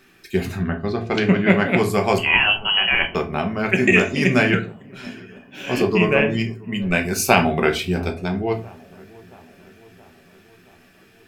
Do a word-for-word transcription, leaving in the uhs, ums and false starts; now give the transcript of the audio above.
Kértem meg hazafelé, hogy ő meghozza haza. Adnám, mert innen, innen jön az a dolog, ami minden, számomra is hihetetlen volt.